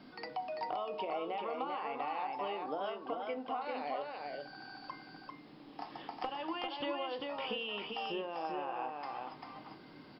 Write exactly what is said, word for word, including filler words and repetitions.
Okay, okay never mind. Never I absolutely I love pumpkin pie. pie. But I wish, but there, I wish was there was pizza. pizza.